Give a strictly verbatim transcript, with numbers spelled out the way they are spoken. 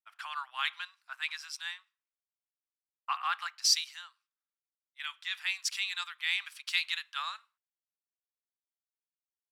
of Connor Weigman, I think is his name. I- I'd like to see him. You know, give Haynes King another game if he can't get it done.